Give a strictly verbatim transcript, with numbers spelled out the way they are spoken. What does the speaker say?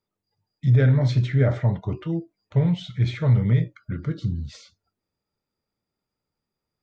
Idéalement situé à flanc de coteau, Pons est surnommé le Petit Nice.